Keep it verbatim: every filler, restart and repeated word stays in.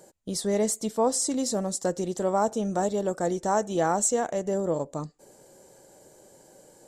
I suoi resti fossili sono stati ritrovati in varie località di Asia ed Europa.